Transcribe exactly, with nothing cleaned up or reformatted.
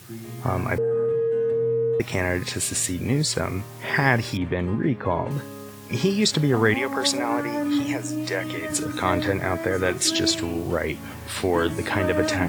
Um, I the candidate to succeed Newsom had he been recalled. He used to be a radio personality. He has decades of content out there that's just right for the kind of attack